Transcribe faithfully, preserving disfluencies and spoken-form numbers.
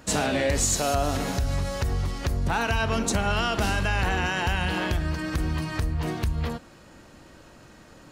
산에서 바라본 저 바다